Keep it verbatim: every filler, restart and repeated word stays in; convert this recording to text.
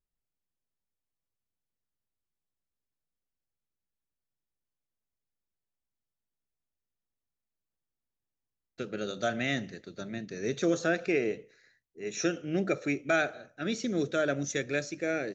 To- Pero totalmente, totalmente. De hecho, vos sabés que eh, yo nunca fui, va, a mí sí me gustaba la música clásica,